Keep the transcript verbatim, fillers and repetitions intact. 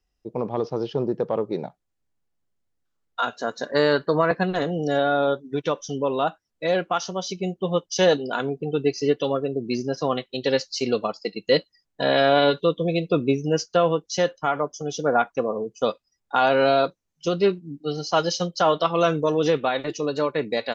কোনো ভালো সাজেশন দিতে পারো কিনা? আচ্ছা আচ্ছা, এ, তোমার এখানে উম, আহ, দুইটা অপশন বললা। এর পাশাপাশি কিন্তু হচ্ছে উম, আমি কিন্তু দেখছি যে তোমার কিন্তু বিজনেসে অনেক ইন্টারেস্ট ছিল ভার্সিটিতে। তো তুমি কিন্তু বিজনেসটাও হচ্ছে থার্ড অপশন হিসেবে রাখতে পারো, বুঝছো। আর আহ, যদি সাজেশন চাও তাহলে আমি বলবো যে বাইরে চলে যাওয়াটাই বেটার।